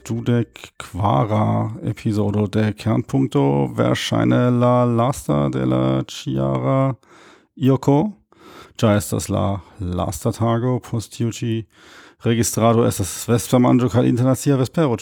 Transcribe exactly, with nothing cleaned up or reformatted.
Dudek Quara episodo de kernpunkto verŝajne la lasta de la ĉiara ioko. Ĉar estas la lasta tago post tiu ĉi registrado estas vespermanĝo kaj internacia vespero.